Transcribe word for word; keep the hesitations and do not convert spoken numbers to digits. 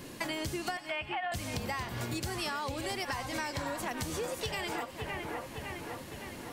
두 번째 캐롤입니다. 이분이요 오늘을 마지막으로 잠시 휴식 기간을 갖